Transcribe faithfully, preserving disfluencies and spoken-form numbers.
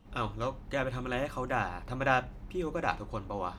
อ้าวแล้วแกไปทำอะไรให้เขาด่าธรรมดาพี่เขาก็ด่าทุกคนปะวะ